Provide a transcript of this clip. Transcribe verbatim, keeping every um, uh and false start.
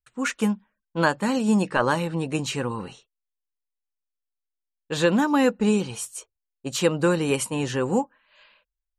Пушкин Наталье Николаевне Гончаровой. Жена моя прелесть, и чем долее я с ней живу,